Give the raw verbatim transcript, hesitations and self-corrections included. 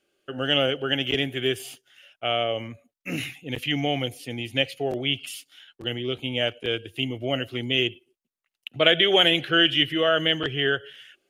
We're gonna we're gonna get into this um, in a few moments. In these next four weeks, we're gonna be looking at the, the theme of Wonderfully Made. But I do want to encourage you, if you are a member here,